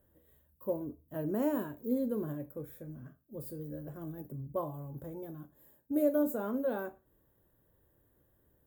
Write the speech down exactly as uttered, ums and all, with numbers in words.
kom, är med i de här kurserna och så vidare. Det handlar inte bara om pengarna. Medan andra